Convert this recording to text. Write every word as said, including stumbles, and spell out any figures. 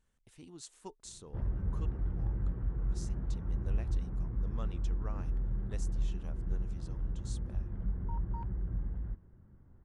If he was footsore and couldn't walk, I sent him in the letter he got the money to ride, lest he should have none of his own to spare.